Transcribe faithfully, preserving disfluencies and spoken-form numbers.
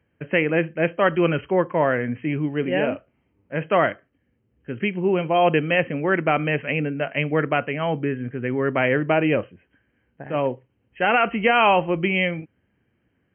let's say let's let's start doing a scorecard and see who really yeah. up. Let's start. Because people who involved in mess and worried about mess ain't enough, ain't worried about their own business because they worry about everybody else's. Right. So shout out to y'all for being